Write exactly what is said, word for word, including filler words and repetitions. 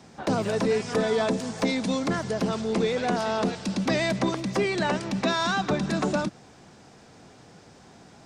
අවදේශයන් තිබුණද හමු වෙලා මේ පුංචි ලංකාවට